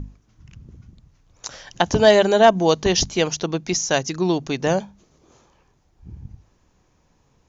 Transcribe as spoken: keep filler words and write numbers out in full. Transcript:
А ты, наверное, работаешь тем, чтобы писать, глупый, да?